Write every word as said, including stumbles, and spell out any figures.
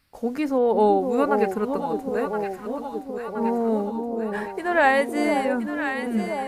거기서 어, 우연하게 들었던 것 같은데? 이 노래 알지? 이 노래 알지?